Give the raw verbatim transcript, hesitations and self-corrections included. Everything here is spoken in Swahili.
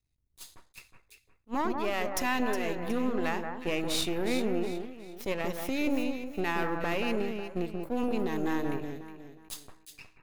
Moja ya tano ya jumla ya ishirini, thelathini na arobaini ni kumi na nane.